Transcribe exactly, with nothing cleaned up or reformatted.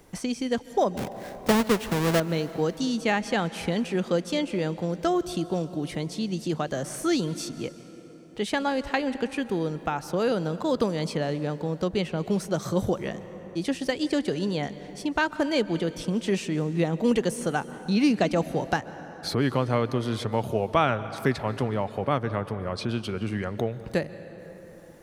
C C 的后面，大家就成为了美国第一家向全职和兼职员工都提供股权激励计划的私营企业。这相当于他用这个制度把所有能够动员起来的员工都变成了公司的合伙人。也就是在一九九一年，星巴克内部就停止使用员工这个词了，一律改叫伙伴。所以刚才都是什么伙伴非常重要，伙伴非常重要，其实指的就是员工。对。